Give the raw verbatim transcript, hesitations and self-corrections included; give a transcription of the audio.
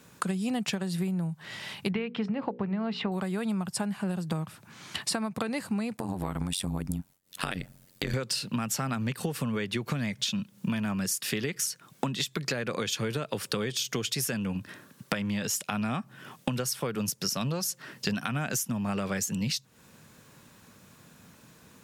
країни через війну. І деякі з них опинилися у районі Marzahn-Hellersdorf. Саме про них ми і поговоримо сьогодні. Hi, ihr hört Marzahn am Mikro von Radio Connection. Mein Name ist Felix und ich begleite euch heute auf Deutsch durch die Sendung. Bei mir ist Anna und das freut uns besonders, denn Anna ist normalerweise nicht